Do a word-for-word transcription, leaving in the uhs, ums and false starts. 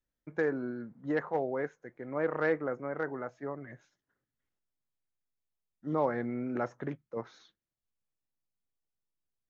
el viejo oeste, que no hay reglas, no hay regulaciones. No, en las criptos.